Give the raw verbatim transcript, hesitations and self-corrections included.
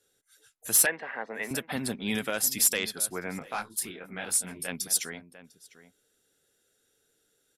The center has an independent university status within the Faculty of Medicine and Dentistry.